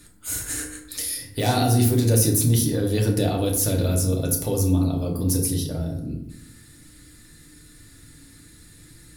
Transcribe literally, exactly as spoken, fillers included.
Ja, also ich würde das jetzt nicht äh, während der Arbeitszeit also als Pause machen, aber grundsätzlich äh,